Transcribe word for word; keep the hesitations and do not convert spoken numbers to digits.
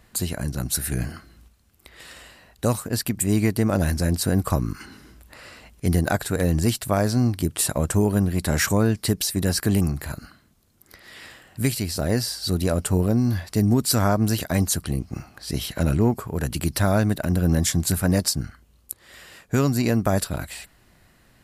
sich einsam zu fühlen. Doch es gibt Wege, dem Alleinsein zu entkommen. In den aktuellen Sichtweisen gibt Autorin Rita Schroll Tipps, wie das gelingen kann. Wichtig sei es, so die Autorin, den Mut zu haben, sich einzuklinken, sich analog oder digital mit anderen Menschen zu vernetzen. Hören Sie ihren Beitrag.